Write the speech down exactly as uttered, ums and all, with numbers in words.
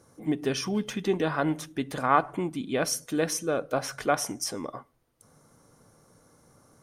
Mit der Schultüte in der Hand betraten die Erstklässler das Klassenzimmer.